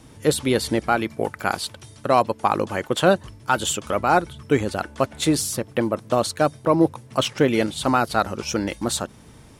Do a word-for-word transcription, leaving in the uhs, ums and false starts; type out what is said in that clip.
SBS Nepali podcast र अब पालो भएको छ आज शुक्रबार दुई हजार पच्चीस सेप्टेम्बर दस का प्रमुख अस्ट्रेलियन समाचारहरू सुन्ने। म